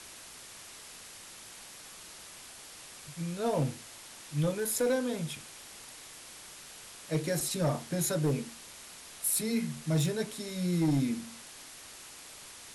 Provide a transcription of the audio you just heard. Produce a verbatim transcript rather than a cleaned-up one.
Não, não necessariamente. É que assim, ó, pensa bem. Se, imagina que